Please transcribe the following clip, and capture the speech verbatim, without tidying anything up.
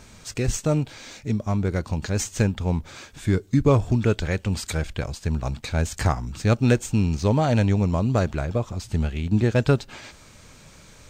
Gestern im Amberger Kongresszentrum für über hundert Rettungskräfte aus dem Landkreis kam. Sie hatten letzten Sommer einen jungen Mann bei Bleibach aus dem Regen gerettet.